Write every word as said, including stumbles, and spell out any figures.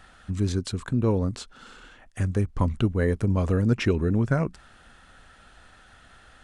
visits of condolence, and they pumped away at the mother and the children without.